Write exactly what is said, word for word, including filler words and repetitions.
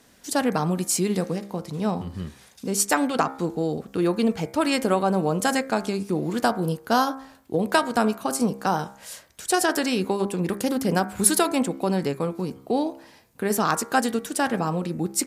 투자를 마무리 지으려고 했거든요. 음흠. 근데 시장도 나쁘고 또 여기는 배터리에 들어가는 원자재 가격이 오르다 보니까 원가 부담이 커지니까 투자자들이 이거 좀 이렇게 해도 되나 보수적인 조건을 내걸고 있고 그래서 아직까지도 투자를 마무리 못 짓고